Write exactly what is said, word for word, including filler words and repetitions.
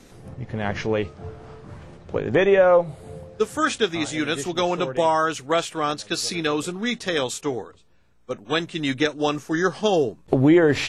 You can actually play the video. The first of these uh, units will go into bars, restaurants, casinos, and retail stores. But when can you get one for your home? We are